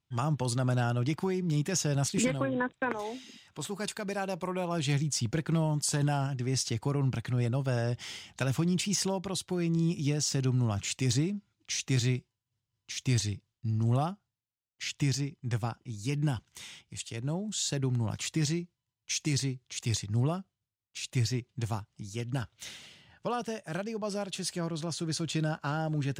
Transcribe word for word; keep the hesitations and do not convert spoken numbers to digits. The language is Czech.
Mám poznamenáno. Děkuji, mějte se, naslyšenou. Děkuji, nashledanou. Posluchačka by ráda prodala žehlící prkno, cena dvě stě korun, prkno je nové. Telefonní číslo pro spojení je sedm nula čtyři čtyři čtyři nula čtyři dva jedna. Ještě jednou sedm nula čtyři čtyři čtyři nula čtyři dva jedna. Voláte Radio Bazar Českého rozhlasu Vysočina a můžete